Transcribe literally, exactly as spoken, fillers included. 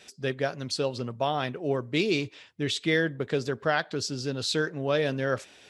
they've gotten themselves in a bind, or B, they're scared because their practice is in a certain way and they're